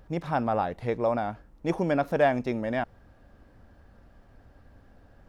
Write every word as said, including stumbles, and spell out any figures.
นี่ผ่านมาหลายเทคแล้วนะนี่คุณเป็นนักแสดงจริงไหมเนี่ย